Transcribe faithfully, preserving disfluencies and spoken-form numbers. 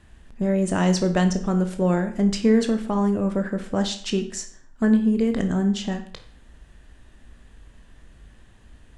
Mary's eyes were bent upon the floor, and tears were falling over her flushed cheeks, unheeded and unchecked.